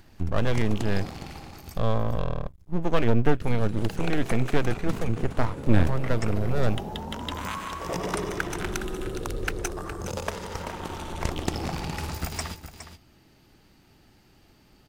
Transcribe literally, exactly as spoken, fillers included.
만약에 이제 어, 후보 간의 연대를 통해 가지고 승리를 쟁취해야 될 필요성이 있겠다 네. 한다 그러면은